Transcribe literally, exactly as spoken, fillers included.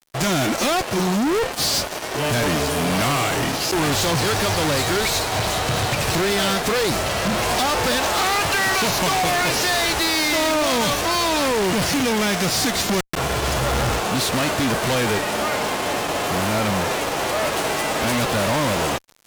Done up. Whoops. That is nice. So here come the Lakers. Three on three. Up and under the score is A D. Oh, he looked like a six foot. This might be the play that let him hang up that arm a little.